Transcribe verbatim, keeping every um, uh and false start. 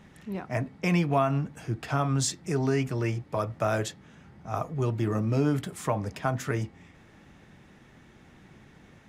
Yeah. And anyone who comes illegally by boat uh, will be removed from the country.